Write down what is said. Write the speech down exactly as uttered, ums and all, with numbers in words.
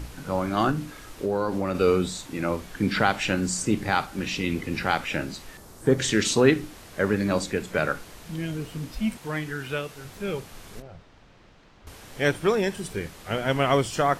going on, or one of those, you know, contraptions, C PAP machine contraptions. Fix your sleep, everything else gets better. Yeah, there's some teeth grinders out there too. Yeah, yeah, it's really interesting. I, I mean, I was shocked